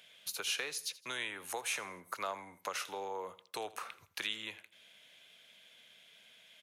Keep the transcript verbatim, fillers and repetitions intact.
шесть. Ну и, в общем, к нам пошло топ три